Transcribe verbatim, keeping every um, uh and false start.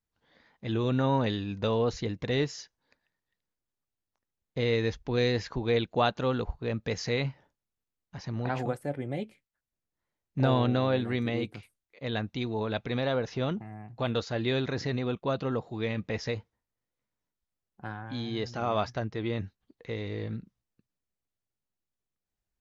El uno, el dos y el tres. Eh, después jugué el cuatro, lo jugué en P C hace Ah, mucho. ¿jugaste el remake No, no o el el antiguito? remake, el antiguo, la primera versión. Ah, Cuando salió el Resident Evil cuatro lo jugué en P C y ah, estaba ya. bastante bien. Em,